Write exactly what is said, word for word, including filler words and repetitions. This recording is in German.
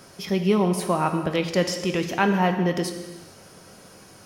Regierungsvorhaben berichtet, die durch anhaltende Dis